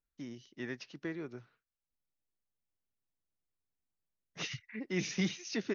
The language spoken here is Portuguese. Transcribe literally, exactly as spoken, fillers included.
E ele é de que período? Existe